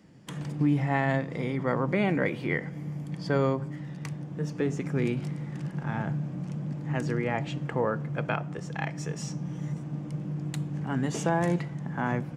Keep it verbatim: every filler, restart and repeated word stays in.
we have a rubber band right here. So this basically uh, has a reaction torque about this axis. On this side, I've